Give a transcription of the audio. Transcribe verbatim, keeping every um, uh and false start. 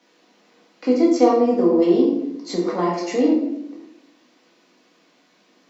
Could you tell me the way to Clive Street?